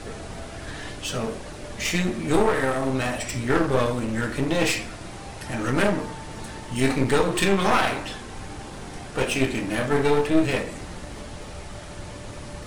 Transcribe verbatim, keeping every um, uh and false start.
So shoot your arrow matched to your bow in your condition. And remember, you can go too light, but you can never go too heavy.